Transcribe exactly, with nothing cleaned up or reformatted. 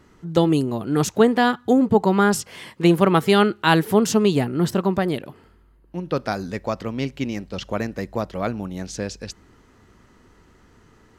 domingo. Nos cuenta un poco más de información Alfonso Millán, nuestro compañero. Un total de cuatro mil quinientos cuarenta y cuatro almunienses